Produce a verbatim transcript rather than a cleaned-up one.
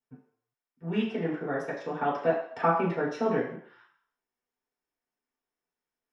we can improve our sexual health, but talking to our children